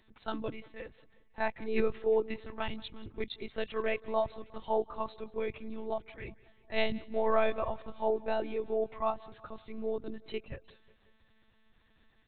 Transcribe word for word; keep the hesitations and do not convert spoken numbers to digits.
Somebody says, how can you afford this arrangement, which is a direct loss of the whole cost of working your lottery, and, moreover, of the whole value of all prices costing more than a ticket?